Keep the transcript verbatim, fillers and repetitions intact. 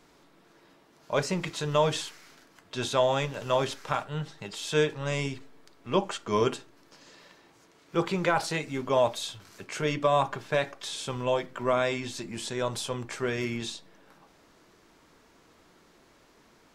I think it's a nice design, a nice pattern. It certainly looks good. Looking at it, you've got a tree bark effect, some light greys that you see on some trees.